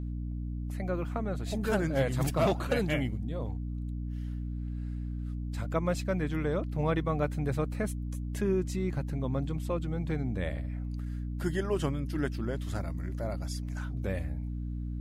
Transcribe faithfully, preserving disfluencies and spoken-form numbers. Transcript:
생각을 하면서 심지어 네, 잠깐 혹하는 네. 중이군요. 잠깐만 시간 내줄래요? 동아리방 같은 데서 테스트지 같은 것만 좀 써주면 되는데. 그 길로 저는 쫄래쫄래 두 사람을 따라갔습니다. 네.